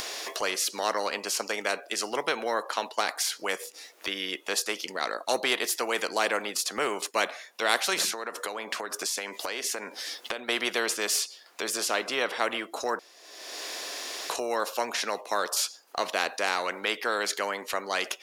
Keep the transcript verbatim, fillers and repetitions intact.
place model into something that is a little bit more complex with the, the staking router, albeit it's the way that Lido needs to move, but they're actually sort of going towards the same place. And then maybe there's this there's this idea of how do you coordinate core functional parts of that DAO, and Maker is going from like